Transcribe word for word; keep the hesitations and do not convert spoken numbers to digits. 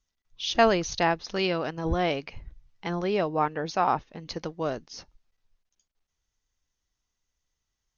Shelly stabs Leo in the leg, and Leo wanders off into the woods.